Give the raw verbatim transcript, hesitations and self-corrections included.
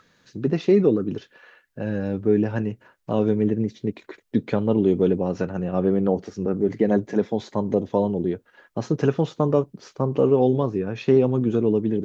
Bir de şey de olabilir. Ee, böyle hani A V M'lerin içindeki küçük dükkanlar oluyor böyle bazen, hani A V M'nin ortasında böyle genelde telefon standları falan oluyor. Aslında telefon standart standları olmaz ya. Şey ama güzel olabilir.